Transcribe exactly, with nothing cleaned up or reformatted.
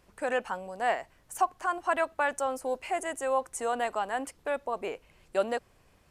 국회를 방문해 석탄 화력발전소 폐지 지역 지원에 관한 특별법이 연내